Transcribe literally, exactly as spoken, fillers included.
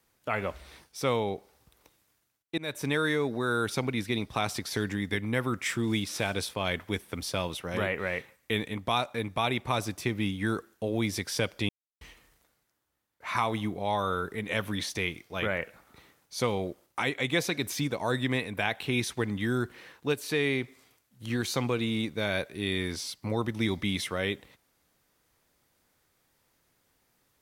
All right, go. So in that scenario where somebody's getting plastic surgery, they're never truly satisfied with themselves, right? Right, right. In, in, bo- in body positivity, you're always accepting how you are in every state. Like, right. So I, I guess I could see the argument in that case when you're, let's say you're somebody that is morbidly obese, right?